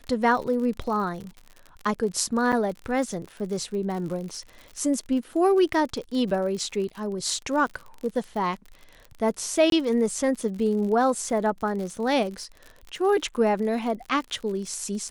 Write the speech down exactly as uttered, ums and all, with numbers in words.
devoutly replying, "I could smile at present for this remembrance, since before we got to Ebury Street I was struck with the fact that, save in the sense of being well set up on his legs, George Grosvenor had actually ceased